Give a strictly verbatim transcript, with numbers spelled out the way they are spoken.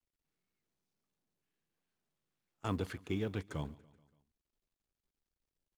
Aan de verkeerde kant.